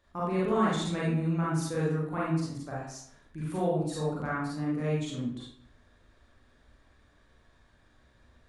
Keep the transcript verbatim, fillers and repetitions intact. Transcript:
I'll be obliged to make the young man's further acquaintance, Bess, before we talk about an engagement.